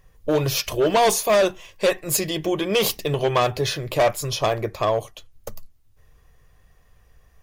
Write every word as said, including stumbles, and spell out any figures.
Ohne Stromausfall hätten sie die Bude nicht in romantischen Kerzenschein getaucht.